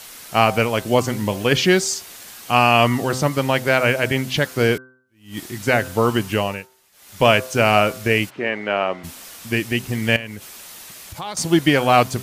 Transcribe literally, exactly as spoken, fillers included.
uh, that it like wasn't malicious um, or something like that. I, I didn't check the, the exact verbiage on it, but uh, they can um, they they can then possibly be allowed to